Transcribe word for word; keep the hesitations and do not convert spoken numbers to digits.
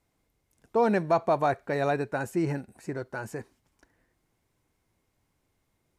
toinen vapavaikka ja laitetaan siihen, sidotaan se